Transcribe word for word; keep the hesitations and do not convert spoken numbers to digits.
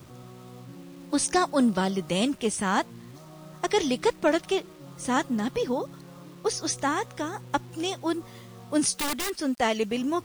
उसका उन वालिदैन के साथ, अगर लिखत पढ़त के साथ ना भी हो, उस उस्ताद का अपने उन उन स्टूडेंट्स, उन तालिब इल्मों